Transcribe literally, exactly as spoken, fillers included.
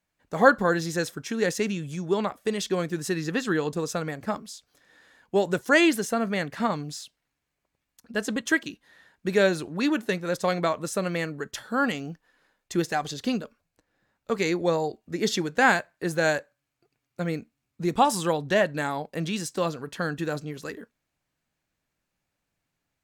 The hard part is, he says, for truly I say to you, you will not finish going through the cities of Israel until the Son of Man comes. Well, the phrase, the Son of Man comes, that's a bit tricky, because we would think that that's talking about the Son of Man returning to establish his kingdom. Okay, well, the issue with that is that, I mean, the apostles are all dead now, and Jesus still hasn't returned two thousand years later.